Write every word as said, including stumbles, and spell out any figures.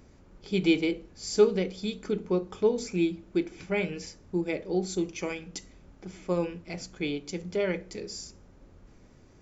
He did it so that he could work closely with friends who had also joined the firm as creative directors.